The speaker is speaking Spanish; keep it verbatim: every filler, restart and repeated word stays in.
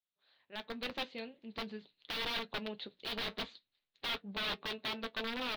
la conversación, entonces te agradezco mucho y ya pues te voy contando cómo va